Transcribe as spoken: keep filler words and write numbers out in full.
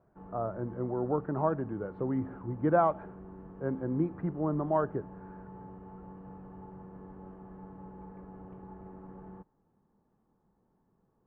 uh, and, and we're working hard to do that. So we, we get out and, and meet people in the market.